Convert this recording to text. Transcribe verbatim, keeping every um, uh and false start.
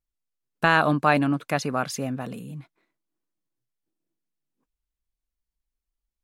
Pää on painunut käsivarsien väliin.